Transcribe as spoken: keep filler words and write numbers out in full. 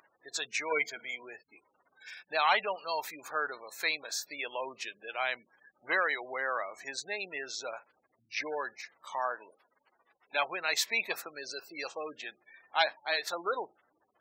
It's a joy to be with you. Now, I don't know if you've heard of a famous theologian that I'm very aware of. His name is uh, George Carlin. Now, when I speak of him as a theologian, I, I, it's a little